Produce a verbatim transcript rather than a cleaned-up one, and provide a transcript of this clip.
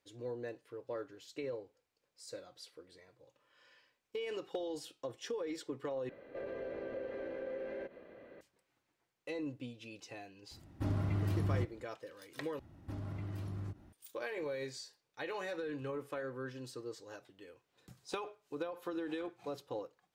is more meant for larger scale setups, for example. And the poles of choice would probably N B G tens, if I even got that right. More. But anyways, I don't have a notifier version, so this will have to do. So, without further ado, let's pull it.